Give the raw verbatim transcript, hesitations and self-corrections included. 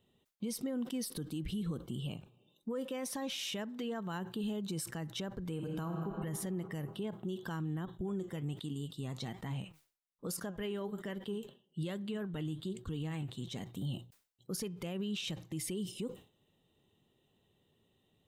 जिसमें उनकी स्तुति भी होती है। वो एक ऐसा शब्द या वाक्य है जिसका जप देवताओं को प्रसन्न करके अपनी कामना पूर्ण करने के लिए किया जाता है। उसका प्रयोग करके यज्ञ और बलि की क्रियाएं की जाती हैं। उसे दैवी शक्ति से युक्त